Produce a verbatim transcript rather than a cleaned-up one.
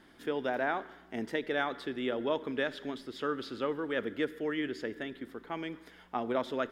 fill that out and take it out to the uh, welcome desk once the service is over. We have a gift for you to say thank you for coming. Uh, we'd also like